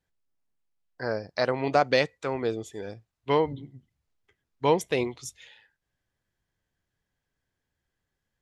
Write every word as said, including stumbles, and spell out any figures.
É, era um mundo abertão mesmo, assim, né? Bom, bons tempos.